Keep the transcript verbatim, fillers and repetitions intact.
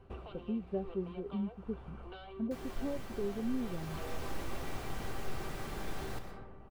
but these vessels were insufficient, and they prepared to build a new one.